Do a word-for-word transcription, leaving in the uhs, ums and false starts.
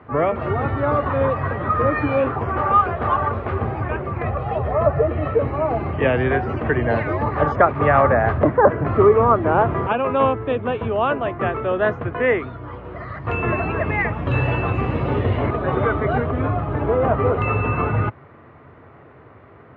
Bro? I love the outfit. Thank you. Oh, thank you so much. Yeah, dude, this is pretty nice. I just got meowed at. Can we go on that? I don't know if they'd let you on like that, though. That's the thing. Come here. Can I take a picture with you? Yeah, yeah, look.